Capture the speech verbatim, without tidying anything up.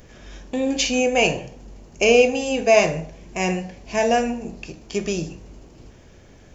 Ng Chee Meng, Amy Van and Helen Gilbey.